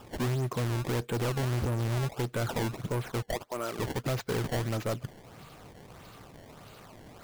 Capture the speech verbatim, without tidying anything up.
سعی میکنیم به ابتدا با نظامیان خود در حال گذار صحبت کنند و سپس به اظهار نظر